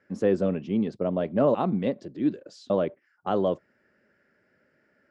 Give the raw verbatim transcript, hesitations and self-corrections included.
and say Zone of Genius, but I'm like, no, I'm meant to do this. So like, I love